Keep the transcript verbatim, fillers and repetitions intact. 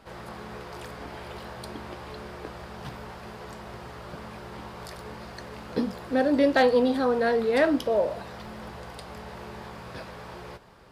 Meron din tayong inihaw na liempo.